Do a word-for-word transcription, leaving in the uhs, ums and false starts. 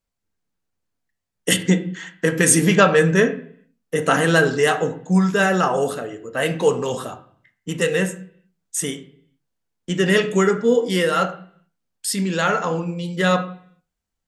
Específicamente, estás en la aldea oculta de la hoja, viejo. Estás en Konoha. Y tenés, sí, y tenés el cuerpo y edad similar a un ninja